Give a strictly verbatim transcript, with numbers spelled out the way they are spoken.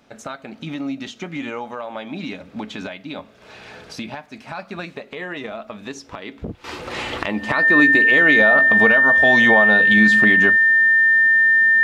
It's not going to evenly distribute it over all my media, which is ideal. So you have to calculate the area of this pipe and calculate the area of whatever hole you want to use for your drip.